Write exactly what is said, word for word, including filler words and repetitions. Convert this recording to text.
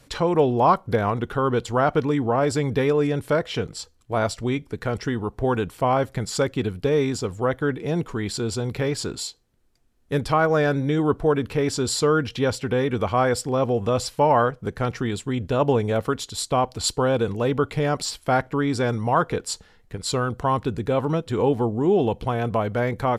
total lockdown to curb its rapidly rising daily infections. Last week, the country reported five consecutive days of record increases in cases. In Thailand, new reported cases surged yesterday to the highest level thus far. The country is redoubling efforts to stop the spread in labor camps, factories, and markets. Concern prompted the government to overrule a plan by Bangkok